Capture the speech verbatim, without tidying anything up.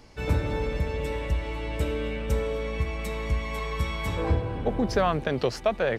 Pokud se vám tento statek